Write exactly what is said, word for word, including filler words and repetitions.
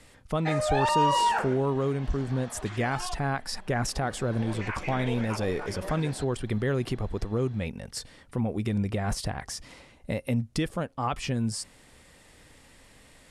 Funding sources for road improvements, the gas tax. Gas tax revenues are declining as a as a funding source. We can barely keep up with the road maintenance from what we get in the gas tax. And, and different options